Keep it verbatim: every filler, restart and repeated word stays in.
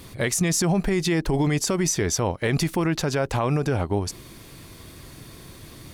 엑스니에스 홈페이지의 도구 및 서비스에서 엠티 포를 찾아 다운로드하고